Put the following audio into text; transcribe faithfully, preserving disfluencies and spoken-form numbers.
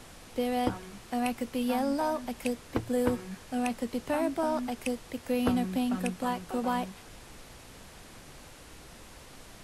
be red, or I could be yellow, I could be blue, or I could be purple, I could be green or pink or black or white.